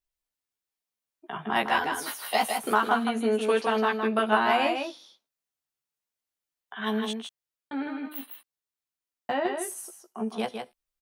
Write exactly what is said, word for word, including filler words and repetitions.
Nochmal ganz festmachen, diesen Schulter-Nackenbereich. Anspannen, Hals und jetzt